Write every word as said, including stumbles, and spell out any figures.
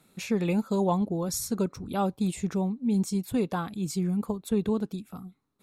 是联合王国四个主要地区中面积最大以及人口最多的地方。